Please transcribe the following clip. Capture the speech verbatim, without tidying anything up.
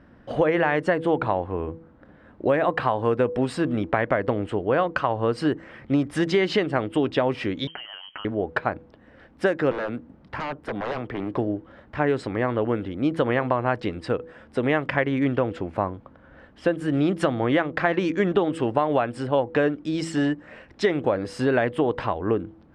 回来再做考核。我要考核的不是你摆摆动作，我要考核是你直接现场做教学，一给我看，这个人他怎么样评估，他有什么样的问题，你怎么样帮他检测，怎么样开立运动处方，甚至你怎么样开立运动处方完之后，跟医师、健管师来做讨论。